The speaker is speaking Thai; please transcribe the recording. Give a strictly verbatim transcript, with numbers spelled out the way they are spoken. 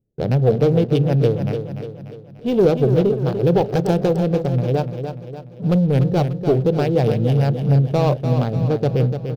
แต่นะผมก็ไม่ทิ้งอันเดิมนะที่เหลือผมไม่ได้ขายแล้วบอกอาจารย์เจ้าให้มาจากไหนล่ะมันเหมือนกับปลูกต้นไม้ใหญ่อย่างนี้ครับมันก็ใหม่ก็จะเป็น